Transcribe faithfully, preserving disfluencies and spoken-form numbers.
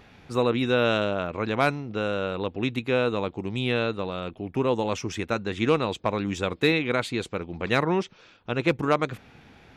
de la vida rellevant, de la política, de l'economia, de la cultura o de la societat de Girona. Els parla Lluís Arter, gràcies per acompanyar-nos en aquest programa que